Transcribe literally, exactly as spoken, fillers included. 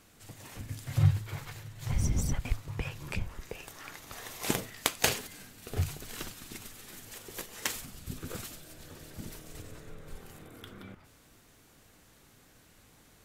This is a big, big